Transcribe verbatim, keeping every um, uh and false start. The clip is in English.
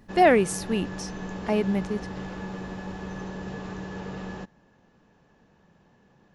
Very sweet, I admitted.